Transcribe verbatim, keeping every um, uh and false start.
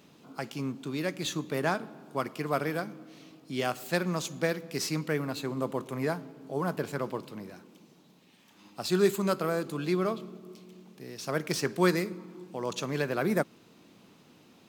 a quien tuviera que superar cualquier barrera y hacernos ver que siempre hay una segunda oportunidad o una tercera oportunidad. Así lo difundo a través de tus libros, de saber que se puede, o los ocho miles de la vida.